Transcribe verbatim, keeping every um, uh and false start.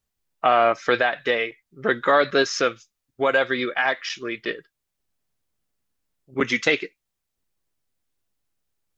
uh, for that day, regardless of whatever you actually did. Would you take it?